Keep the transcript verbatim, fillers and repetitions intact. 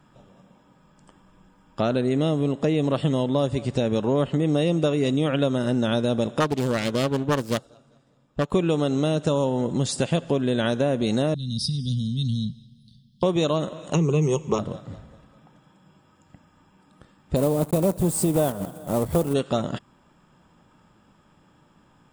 قال الإمام ابن القيم رحمه الله في كتاب الروح: مما ينبغي أن يعلم أن عذاب القبر هو عذاب البرزخ، فكل من مات وهو مستحق للعذاب نال نصيبه منه قبر أم لم يقبر. فلو أكلته السباع أو حرق